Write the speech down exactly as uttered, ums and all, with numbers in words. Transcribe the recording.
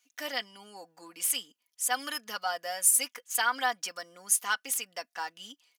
ಸಿಖ್ಖರನ್ನು ಒಗ್ಗೂಡಿಸಿ ಸಮೃದ್ಧವಾದ ಸಿಖ್ ಸಾಮ್ರಾಜ್ಯವನ್ನು ಸ್ಥಾಪಿಸಿದ್ದಕ್ಕಾಗಿ